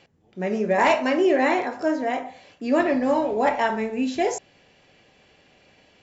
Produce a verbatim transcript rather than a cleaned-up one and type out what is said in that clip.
Money, right? Money, right? Of course, right? You want to know what are my wishes?